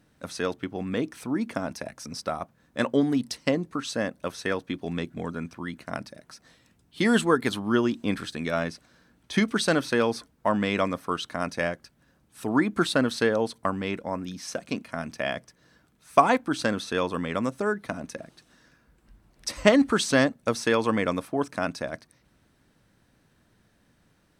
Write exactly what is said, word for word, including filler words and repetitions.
of salespeople make three contacts and stop, and only ten percent of salespeople make more than three contacts. Here's where it gets really interesting, guys. two percent of sales are made on the first contact. three percent of sales are made on the second contact. five percent of sales are made on the third contact. ten percent of sales are made on the fourth contact.